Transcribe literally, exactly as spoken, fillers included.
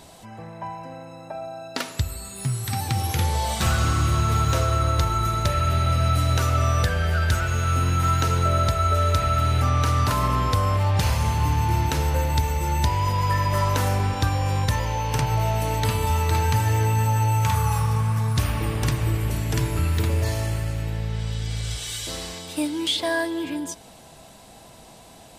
天上人间